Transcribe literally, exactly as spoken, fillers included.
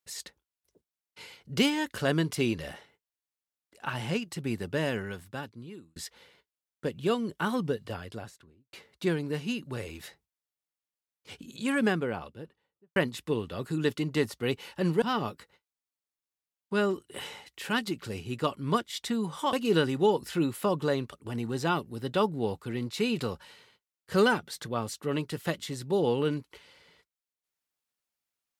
Dear Clementina, I hate to be the bearer of bad news, but young Albert died last week during the heat wave. You remember Albert, the French bulldog who lived in Didsbury and Park? Well, tragically, he got much too hot, regularly walked through Fog Lane when he was out with a dog walker in Cheadle, collapsed whilst running to fetch his ball and...